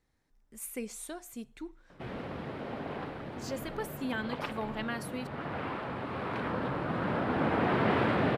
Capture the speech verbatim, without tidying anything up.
C'est ça, c'est tout. Je sais pas s'il y en a qui vont vraiment suivre.